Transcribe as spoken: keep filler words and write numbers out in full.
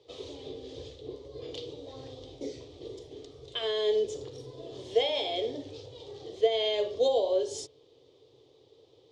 And then there was